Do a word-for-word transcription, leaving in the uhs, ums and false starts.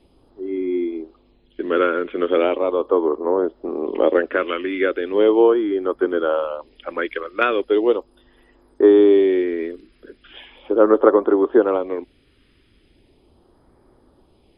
y se, me hará, se nos hará raro a todos, ¿no? Es arrancar la liga de nuevo y no tener a, a Mikel al lado, pero bueno, eh, será nuestra contribución a la norma.